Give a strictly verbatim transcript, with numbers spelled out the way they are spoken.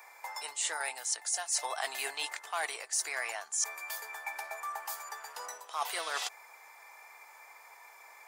ensuring a successful and unique party experience. Popular